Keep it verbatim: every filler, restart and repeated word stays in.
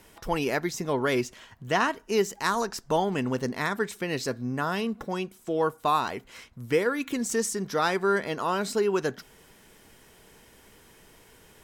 twenty every single race. That is Alex Bowman with an average finish of nine point four five. Very consistent driver, and honestly, with a